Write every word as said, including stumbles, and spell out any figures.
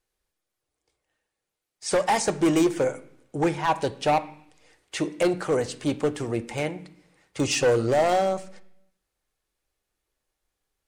So as a believer, we have the job to encourage people to repent, to show love,